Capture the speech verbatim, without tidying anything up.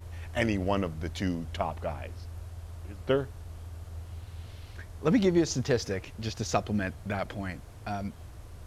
any one of the two top guys. Is there? Let me give you a statistic just to supplement that point. Um,